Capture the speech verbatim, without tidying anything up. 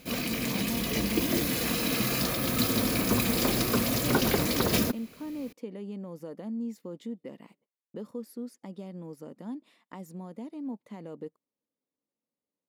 امکان ابتلای نوزادان نیز وجود دارد، به خصوص اگر نوزادان از مادر مبتلا به